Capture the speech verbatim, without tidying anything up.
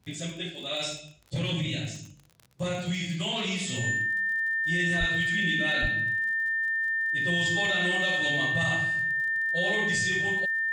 been something for the last twelve years. But with no reason, he had between the garden. It was called an order from above. All disabled